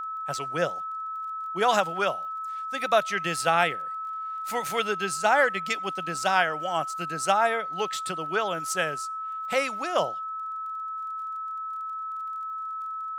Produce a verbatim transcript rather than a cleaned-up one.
has a will. We all have a will. Think about your desire. For, for the desire to get what the desire wants, the desire looks to the will and says, hey, will,